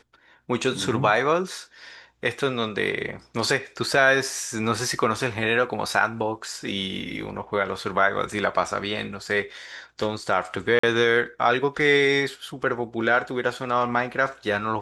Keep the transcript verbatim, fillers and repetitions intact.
muchos Ujú. survivals. Esto en donde, no sé, tú sabes, no sé si conoces el género como sandbox y uno juega a los survivals y la pasa bien, no sé, Don't Starve Together, algo que es súper popular, te hubiera sonado en Minecraft, ya no lo